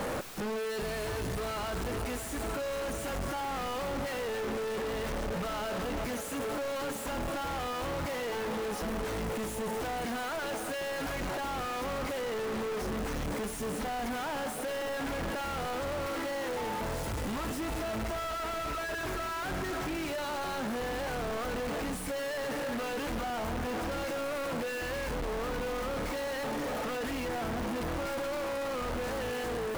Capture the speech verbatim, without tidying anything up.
मेरे बाद किसको सताओगे, मेरे बाद किसको सताओगे, मुझे किस तरह से मिटाओगे, मुझे किस तरह से मिटाओगे। मुझको तो बर्बाद किया है और किसे बर्बाद करोगे, रो रो के फरियाद करोगे।